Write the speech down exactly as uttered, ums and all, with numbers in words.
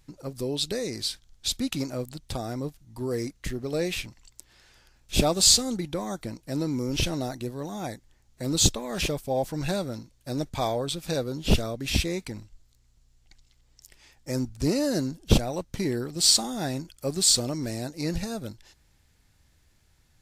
of those days, speaking of the time of great tribulation. Shall the sun be darkened, and the moon shall not give her light, and the stars shall fall from heaven, and the powers of heaven shall be shaken. And then shall appear the sign of the Son of Man in heaven.